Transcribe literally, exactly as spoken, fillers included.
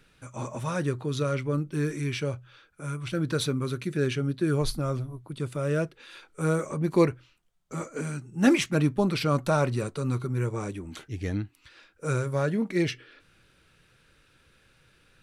A, a vágyakozásban, és a, most nem jut eszembe az a kifejezés, amit ő használ, a kutyafáját, amikor nem ismerjük pontosan a tárgyát annak, amire vágyunk. Igen. Vágyunk, és